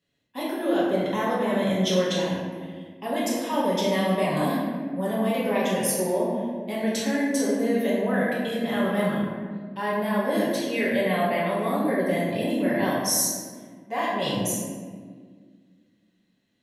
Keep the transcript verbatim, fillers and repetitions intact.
I grew up in Alabama and Georgia. I went to college in Alabama, went away to graduate school, and returned to live and work in Alabama. I've now lived here in Alabama longer than anywhere else. That means